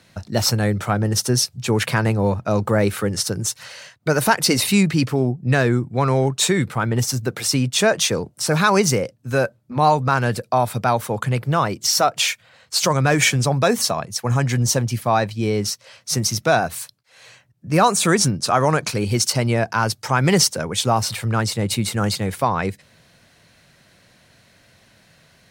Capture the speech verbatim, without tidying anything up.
lesser-known prime ministers, George Canning or Earl Grey, for instance. But the fact is, few people know one or two prime ministers that precede Churchill. So how is it that mild-mannered Arthur Balfour can ignite such strong emotions on both sides, one hundred seventy-five years since his birth? The answer isn't, ironically, his tenure as Prime Minister, which lasted from nineteen oh two to nineteen oh five.